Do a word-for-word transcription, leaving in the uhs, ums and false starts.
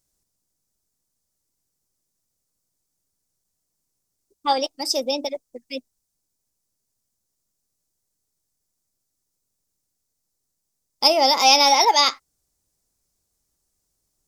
حواليك ماشيه ازاي، انت لسه بتفكر. ايوه، لا يعني على الاقل بقى.